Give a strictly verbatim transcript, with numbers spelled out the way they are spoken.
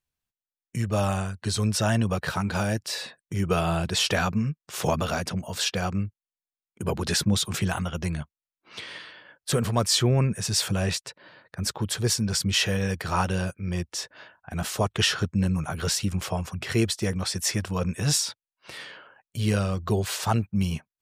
über Gesundsein, über Krankheit, über das Sterben, Vorbereitung aufs Sterben, über Buddhismus und viele andere Dinge. Zur Information ist es vielleicht ganz gut zu wissen, dass Michelle gerade mit einer fortgeschrittenen und aggressiven Form von Krebs diagnostiziert worden ist. Ihr GoFundMe